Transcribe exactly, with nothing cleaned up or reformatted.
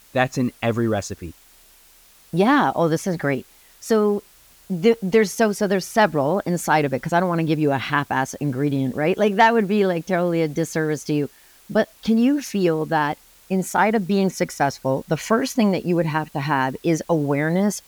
that's in every recipe. Yeah. Oh, this is great. So th- there's so so there's several inside of it, because I don't want to give you a half-ass ingredient, right? Like that would be like totally a disservice to you. But can you feel that inside of being successful, the first thing that you would have to have is awareness